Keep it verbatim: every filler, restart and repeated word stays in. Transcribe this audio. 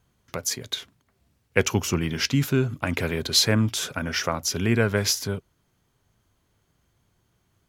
spaziert. Er trug solide Stiefel, ein kariertes Hemd, eine schwarze Lederweste